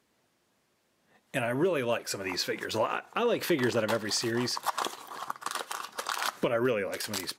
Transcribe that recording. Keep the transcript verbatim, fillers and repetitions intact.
And I really like some of these figures. I like figures out of every series, but I really like some of these